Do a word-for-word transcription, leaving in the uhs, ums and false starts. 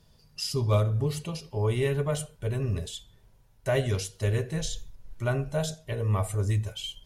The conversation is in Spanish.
Subarbustos o hierbas perennes; tallos teretes; plantas hermafroditas.